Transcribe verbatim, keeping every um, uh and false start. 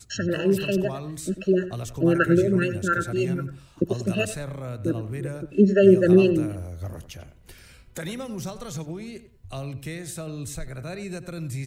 generar أي حاجة مثل معلومة عايز نعرف ليها بتستحق زي زمان. Tenim amb nosaltres avui el que és el secretari de Transició